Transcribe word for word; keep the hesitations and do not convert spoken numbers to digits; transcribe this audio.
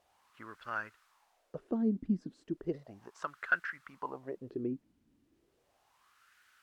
he replied. A fine piece of stupidity that some country people have written to me.